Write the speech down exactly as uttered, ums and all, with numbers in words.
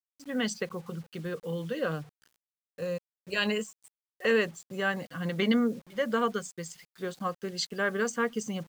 bir meslek okuduk gibi oldu ya. Ee, yani evet yani hani benim bir de daha da spesifik biliyorsun halkla ilişkiler biraz herkesin yap-